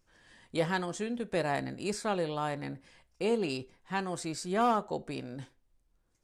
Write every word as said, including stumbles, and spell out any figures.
Ja hän on syntyperäinen israelilainen, eli hän on siis Jaakobin